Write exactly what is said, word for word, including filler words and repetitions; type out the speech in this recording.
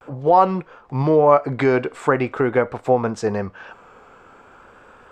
one more good Freddy Krueger performance in him.